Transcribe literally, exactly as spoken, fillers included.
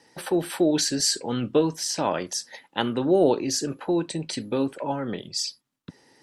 Powerful forces on both sides, and the war is important to both armies.